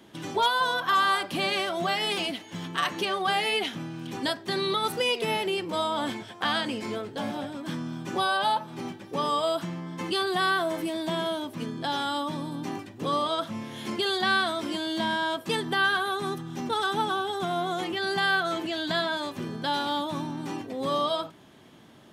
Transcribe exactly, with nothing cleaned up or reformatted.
Whoa, I can't wait, I can't wait. Nothing moves me anymore. I need your love. Whoa, whoa, your love, your love, your love. Whoa, your love, your love, your love. Whoa, your love, your love, your love. Whoa.